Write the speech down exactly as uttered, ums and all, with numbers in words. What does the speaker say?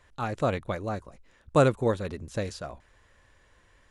I thought it quite likely, but of course I didn't say so.